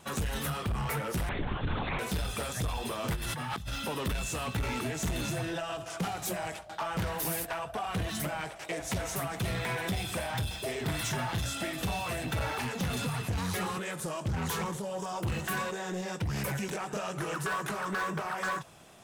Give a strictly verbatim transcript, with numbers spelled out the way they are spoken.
in the longest. It's just a summer for the recipe. This is a love attack. I know when our body's back, it's just like any fact. It retracts before impact. And just like fashion, it's a passion for the wicked and hip. If you got the goods, I'll come and buy it.